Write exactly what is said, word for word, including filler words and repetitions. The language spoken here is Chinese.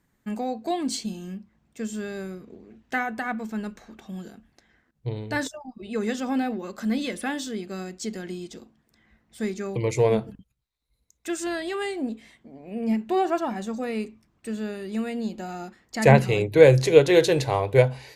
能够共情，就是大大部分的普通人。嗯，但是有些时候呢，我可能也算是一个既得利益者，所以就怎么说呢？就是因为你你多多少少还是会，就是因为你的家庭条件。家庭，对，这个这个正常，对啊，